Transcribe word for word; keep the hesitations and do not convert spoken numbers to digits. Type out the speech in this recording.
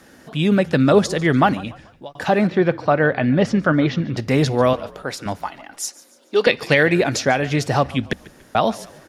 you make the most of your money while cutting through the clutter and misinformation in today's world of personal finance. You'll get clarity on strategies to help you build wealth